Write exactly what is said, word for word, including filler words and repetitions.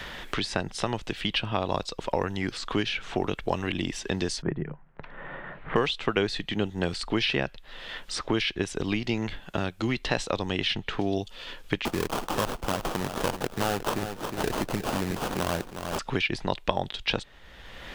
present some of the feature highlights of our new Squish four point one release in this video. First, for those who do not know Squish yet, Squish is a leading uh, G U I test automation tool which is cross-platform technology that you can see in this slide. Squish is not bound to just